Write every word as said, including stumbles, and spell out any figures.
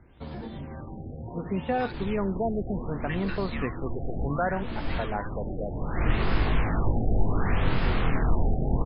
Los hinchadas tuvieron grandes enfrentamientos desde que se fundaron hasta la actualidad.